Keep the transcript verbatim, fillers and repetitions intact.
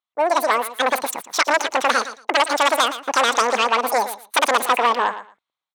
When you get a few rounds, I'm with his pistol. Shot the main captain from the head. The bullet penetrated his mouth and came out down behind one of his ears. Something like a spoke a word more.